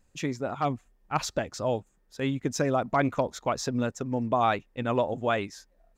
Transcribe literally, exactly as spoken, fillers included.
countries that have aspects of, so you could say like Bangkok's quite similar to Mumbai in a lot of ways.